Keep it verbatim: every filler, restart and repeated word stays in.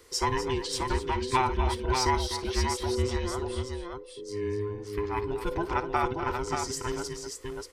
Seriamente, somos vários processos que já estão desenhados. O Fernando foi contratado para fazer esses sistemas